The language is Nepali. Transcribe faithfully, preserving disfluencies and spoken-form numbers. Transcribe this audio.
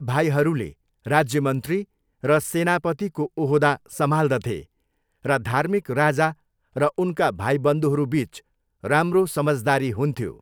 भाइहरूले राज्यमन्त्री र सेनापतिको ओहदा सम्हाल्दथे र धार्मिक राजा र उनका भाइबन्धुहरूबिच राम्रो समझदारी हुन्थ्यो।